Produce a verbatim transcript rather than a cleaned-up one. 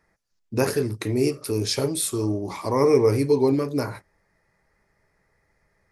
داخل كمية شمس وحرارة رهيبة جوه المبنى.